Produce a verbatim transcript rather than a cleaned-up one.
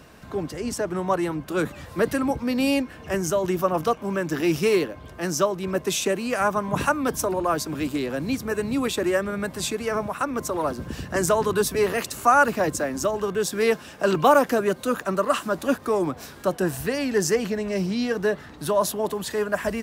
komt Isa ibn Maryam terug met de mu'mineen en zal die vanaf dat moment regeren. En zal die met de sharia van Mohammed sallallahu alaihi wasallam regeren. Niet met een nieuwe sharia, maar met de sharia van Mohammed sallallahu alaihi wasallam. En zal er dus weer rechtvaardigheid zijn. Zal er dus weer al-baraka weer terug en de rahma terugkomen. Dat de vele zegeningen hier, de, zoals wordt omschreven in de hadith,